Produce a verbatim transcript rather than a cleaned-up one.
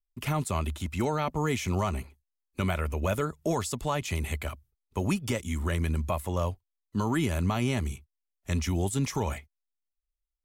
counts on to keep your operation running, no matter the weather or supply chain hiccup. But we get you, Raymond in Buffalo, Maria in Miami, and Jules in Troy.